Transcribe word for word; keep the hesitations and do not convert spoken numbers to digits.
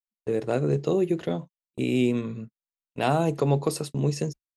de verdad de todo, yo creo. Y mm, nada, hay como cosas muy sencillas.